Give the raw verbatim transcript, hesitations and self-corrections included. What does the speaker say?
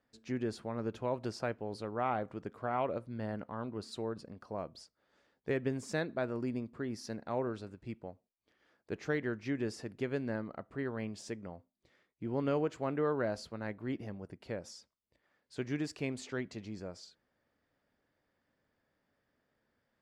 Judas, one of the twelve disciples, arrived with a crowd of men armed with swords and clubs. They had been sent by the leading priests and elders of the people. The traitor Judas had given them a prearranged signal. "You will know which one to arrest when I greet him with a kiss." So Judas came straight to Jesus.